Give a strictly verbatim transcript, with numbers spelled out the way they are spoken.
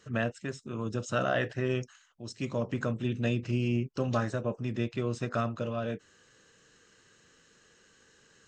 maths के वो जब सर आए थे, उसकी कॉपी कंप्लीट नहीं थी, तुम भाई साहब अपनी दे के उसे काम करवा रहे